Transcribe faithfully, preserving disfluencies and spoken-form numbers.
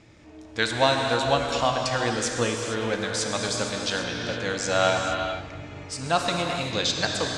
There's one, there's one commentary-less playthrough, and there's some other stuff in German, but there's, uh, there's nothing in English, and that's